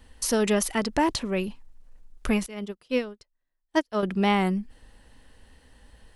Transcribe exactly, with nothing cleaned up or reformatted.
Soldiers at the battery. Prince Andrew killed. That old man.